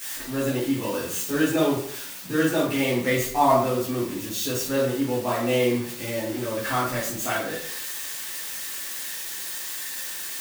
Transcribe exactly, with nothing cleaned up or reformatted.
Resident Evil is. There is no there is no game based on those movies. It's just Resident Evil by name and, you know, the context inside of it.